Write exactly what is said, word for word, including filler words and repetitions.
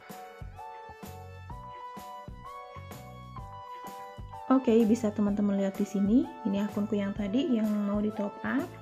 Oke, bisa teman-teman lihat di sini. Ini akunku yang tadi yang mau di top up.